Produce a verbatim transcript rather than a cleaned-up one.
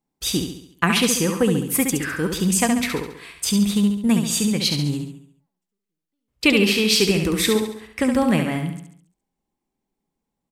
T， 而是学会与自己和平相处，倾听内心的声音。这里是十点读书，更多美文